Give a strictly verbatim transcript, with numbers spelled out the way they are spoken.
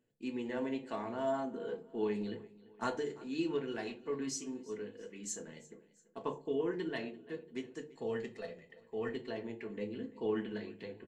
ഈ മിന്നാമിനി കാണാതെ പോയെങ്കിൽ അത് ഈ ഒരു ലൈറ്റ് പ്രൊഡ്യൂസിങ് ഒരു റീസൺ ആയിരിക്കും. അപ്പൊ കോൾഡ് ലൈറ്റ് വിത്ത് കോൾഡ് ക്ലൈമറ്റ്, കോൾഡ് ക്ലൈമറ്റ് ഉണ്ടെങ്കിൽ കോൾഡ് ലൈറ്റ് ആയിട്ട്